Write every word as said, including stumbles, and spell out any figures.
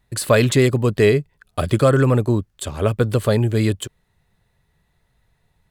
Tax file చేయకపోతే అధికారులు మనకు చాలా పెద్ద ఫైన్ వేయొచ్చు.